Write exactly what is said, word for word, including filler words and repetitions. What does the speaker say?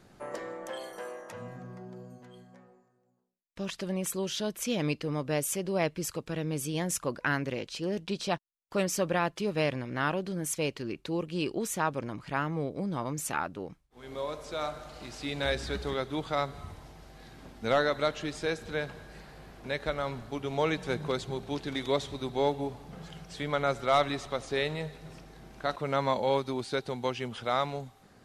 Poštovani slušaoci, emitujemo besedu episkopa remezijanskog Andreja Ćilerđića, kojem se obratio vernom narodu na svetoj liturgiji u Sabornom hramu u Novom Sadu. U ime Oca i Sina i Svetoga Duha, draga braćo i sestre, neka nam budu molitve koje smo uputili Gospodu Bogu, svima na zdravlje i spasenje, kako nama ovdje u Svetom Božjem hramu,